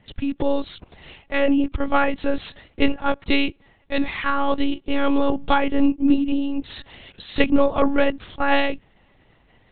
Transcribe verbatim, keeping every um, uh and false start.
peoples, and he provides us an update on how the AMLO-Biden meetings signal a red flag.